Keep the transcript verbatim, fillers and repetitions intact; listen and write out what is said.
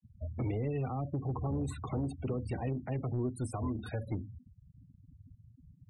Mehrere Arten von Kongs, Kongs bedeutet ja ein, einfach nur zusammentreffen.